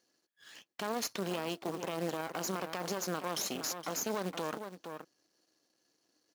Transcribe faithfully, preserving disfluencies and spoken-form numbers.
Cal estudiar i comprendre els mercats i els negocis, el seu entorn,